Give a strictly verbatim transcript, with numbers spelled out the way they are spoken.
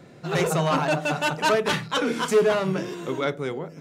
Thanks a lot. But did um? I play a what?